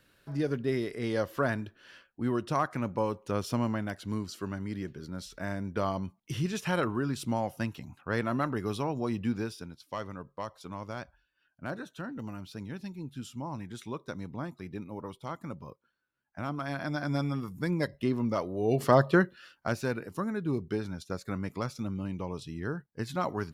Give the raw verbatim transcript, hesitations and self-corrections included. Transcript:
The other day, a, a friend, we were talking about uh, some of my next moves for my media business, and um, he just had a really small thinking, right? And I remember he goes, oh, well, you do this and it's five hundred bucks and all that. And I just turned to him and I'm saying, you're thinking too small. And he just looked at me blankly. He didn't know what I was talking about. And I'm and, and then the thing that gave him that whoa factor, I said, if we're going to do a business that's going to make less than a million dollars a year, it's not worth